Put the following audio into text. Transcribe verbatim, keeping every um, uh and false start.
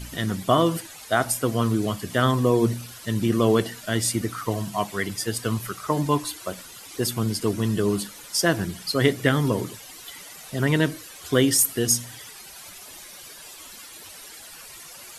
and above, that's the one we want to download. And below it, I see the Chrome operating system for Chromebooks, but this one is the Windows seven. So I hit download, and I'm going to place this